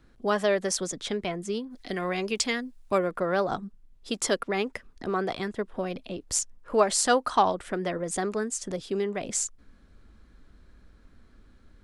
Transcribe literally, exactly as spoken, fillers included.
Whether this was a chimpanzee, an orangutan, or a gorilla, he took rank among the anthropoid apes, who are so called from their resemblance to the human race.